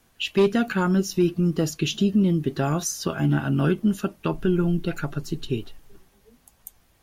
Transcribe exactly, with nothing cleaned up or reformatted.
Später kam es wegen des gestiegenen Bedarfs zu einer erneuten Verdoppelung der Kapazität.